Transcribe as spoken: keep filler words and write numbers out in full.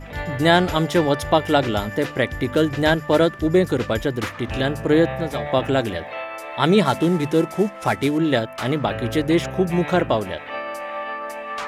ज्ञान आमचें वचपाक लागलां तें प्रॅक्टिकल ज्ञान परत उबें करपाच्या दृश्टींतल्यान प्रयत्न जावपाक लागल्यात. आमी हातूंत भितर खूब फाटीं उरल्यात आनी बाकीचे देश खूब मुखार पावल्यात.